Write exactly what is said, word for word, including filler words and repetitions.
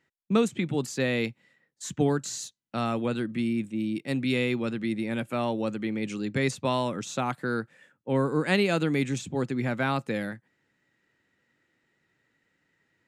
most people would say sports, uh, whether it be the N B A, whether it be the N F L, whether it be Major League Baseball or soccer or, or any other major sport that we have out there,